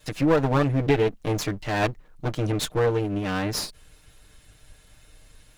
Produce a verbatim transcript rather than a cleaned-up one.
"If you are the one who did it," answered Tad, looking him squarely in the eyes.